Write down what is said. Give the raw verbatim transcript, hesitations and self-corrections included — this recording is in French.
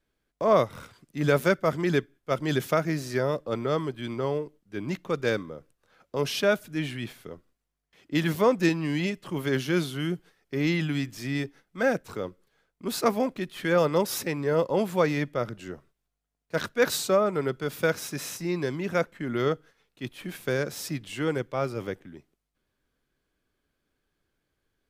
Or, il y avait parmi les, parmi les pharisiens un homme du nom de Nicodème, un chef des Juifs. Il vint des nuits trouver Jésus et il lui dit, « Maître, nous savons que tu es un enseignant envoyé par Dieu, car personne ne peut faire ces signes miraculeux que tu fais si Dieu n'est pas avec lui. »